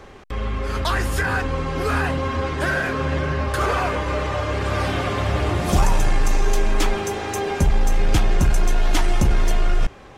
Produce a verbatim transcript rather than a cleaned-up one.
I said let him go!